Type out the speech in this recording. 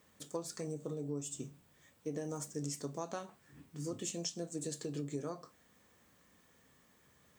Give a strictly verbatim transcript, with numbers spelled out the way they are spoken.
Polska Niepodległości. jedenastego listopada dwa tysiące dwudziestego drugiego rok.